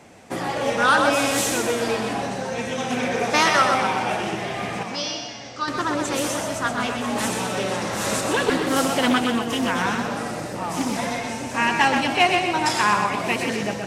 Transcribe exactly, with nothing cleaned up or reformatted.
Promise, mabili niyo. Pero, may kontra kami sa'yo sa sasama kayo ng nasa kapila. Huwag ka naman manukin, ha? Ah, tawag yung pero yung mga tao, especially the